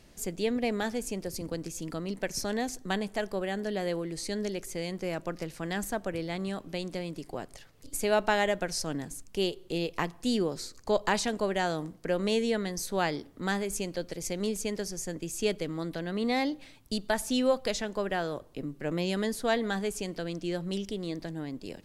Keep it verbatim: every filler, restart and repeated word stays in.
En septiembre, más de ciento cincuenta y cinco mil personas van a estar cobrando la devolución del excedente de aporte al FONASA por el año veinte veinticuatro. Se va a pagar a personas que eh, activos co- hayan cobrado en promedio mensual más de ciento trece mil ciento sesenta y siete en monto nominal y pasivos que hayan cobrado en promedio mensual más de ciento veintidós mil quinientos noventa y ocho.